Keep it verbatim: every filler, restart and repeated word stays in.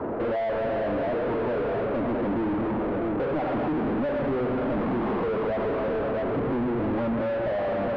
That's not computed next year.